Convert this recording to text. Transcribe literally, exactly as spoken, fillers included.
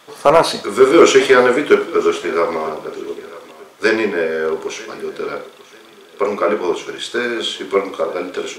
Θανάση. Βεβαίως, έχει ανεβεί το επίπεδο στη γάμα κατηγορία. Δεν είναι όπως παλιότερα. Υπάρχουν καλοί ποδοσφαιριστές, υπάρχουν καλύτερες